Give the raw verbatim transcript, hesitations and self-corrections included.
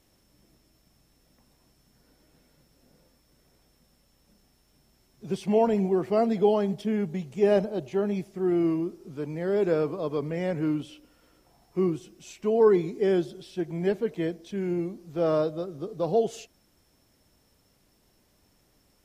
This morning we're finally going to begin a journey through the narrative of a man whose whose story is significant to the the, the, the whole story.